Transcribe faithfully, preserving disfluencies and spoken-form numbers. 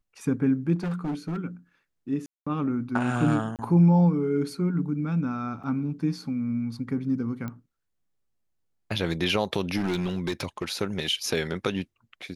qui s'appelle Better Call Saul. Et ça parle de com- Ah, comment euh, Saul Goodman a, a monté son, son cabinet d'avocat. j'avais déjà entendu le nom Better Call Saul, mais je savais même pas du tout que